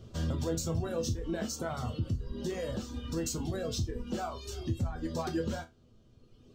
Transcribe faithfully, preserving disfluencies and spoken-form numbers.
and bring some real shit next time. Yeah, bring some real shit. Yo, you got you by your back.